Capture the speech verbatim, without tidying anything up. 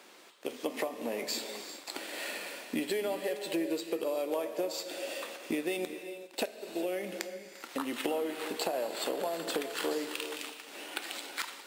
the, the front legs. You do not have to do this, but I like this. You then take the balloon and you blow the tail. So one, two, three.